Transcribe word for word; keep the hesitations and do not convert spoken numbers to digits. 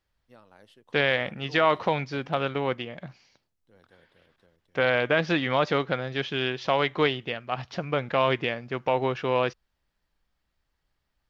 样来是控制它对，的你就要弱点。控制它的弱点。对对对对对对，但是羽毛球可能就是稍微贵一点吧，成本高一点，就包括说